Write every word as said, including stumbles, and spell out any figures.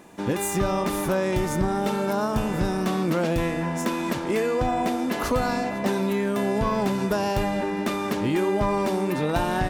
It's your face, my loving grace. You won't cry and you won't beg, you won't lie.